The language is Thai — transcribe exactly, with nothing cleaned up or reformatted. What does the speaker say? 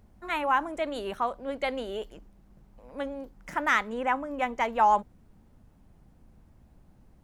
ไงวะมึงจะหนีเขามึงจะหนีมึงขนาดนี้แล้วมึงยังจะยอม